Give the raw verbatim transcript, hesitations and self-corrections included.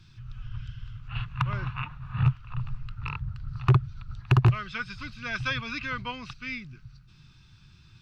Ouais. Ouais, Michel, c'est sûr que tu l'essayes. Vas-y qu'il y a un bon speed.